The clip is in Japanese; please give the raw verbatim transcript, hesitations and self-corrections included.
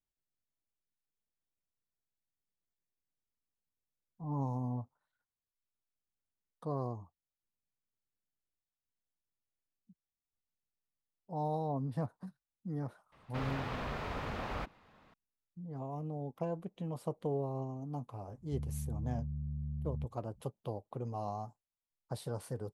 ああ、か。ああ、いや、いや、えーいや、あの、かやぶきの里は、なんかいいですよね。京都からちょっと車走らせる